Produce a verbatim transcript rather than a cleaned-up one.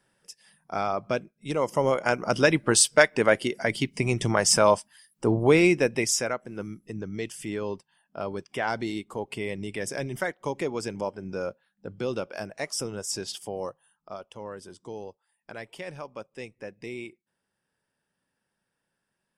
Uh, but, you know, from an athletic perspective, I keep, I keep thinking to myself, the way that they set up in the in the midfield uh, with Gabby, Koke, and Niguez. And in fact, Koke was involved in the, the build-up, an excellent assist for uh, Torres' goal. And I can't help but think that they